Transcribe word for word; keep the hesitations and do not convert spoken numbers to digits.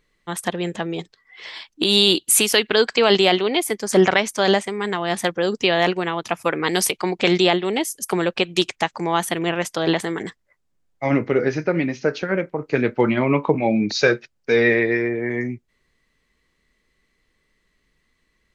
Va a estar bien también. Y si soy productiva el día lunes, entonces el resto de la semana voy a ser productiva de alguna u otra forma. No sé, como que el día lunes es como lo que dicta cómo va a ser mi resto de la semana. Ah, bueno, pero ese también está chévere porque le pone a uno como un set de,